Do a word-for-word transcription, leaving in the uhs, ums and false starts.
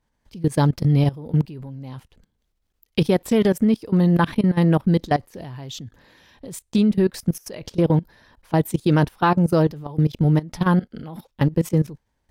Die gesamte nähere Umgebung nervt. Ich erzähle das nicht, um im Nachhinein noch Mitleid zu erheischen. Es dient höchstens zur Erklärung, falls sich jemand fragen sollte, warum ich momentan noch ein bisschen so